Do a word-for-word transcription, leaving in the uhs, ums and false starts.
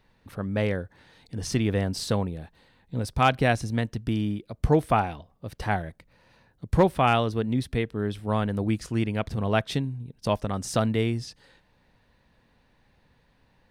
for mayor in the city of Ansonia. You know, this podcast is meant to be a profile of Tarek. A profile is what newspapers run in the weeks leading up to an election. It's often on Sundays.